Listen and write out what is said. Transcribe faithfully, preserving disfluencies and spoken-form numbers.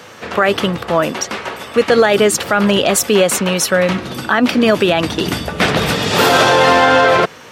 Breaking Point. With the latest from the S B S Newsroom, I'm Camille Bianchi.